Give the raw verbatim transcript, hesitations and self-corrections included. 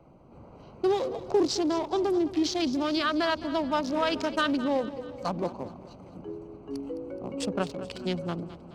No bo no kurczę, no on do mnie pisze i dzwoni, a Mela to zauważyła i kazała mi go zablokować. O, przepraszam, że się nie znam.